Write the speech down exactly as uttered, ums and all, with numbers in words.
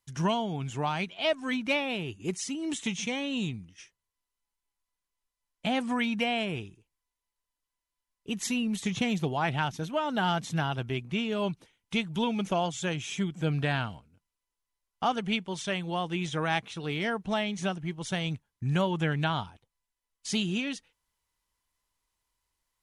drones, right? Every day. It seems to change. Every day. It seems to change. The White House says, well, no, it's not a big deal. Dick Blumenthal says, shoot them down. Other people saying, well, these are actually airplanes. And other people saying, no, they're not. See, here's